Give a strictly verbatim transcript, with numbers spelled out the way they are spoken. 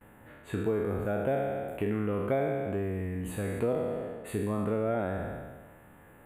Se puede constatar que en un local del sector se encontraba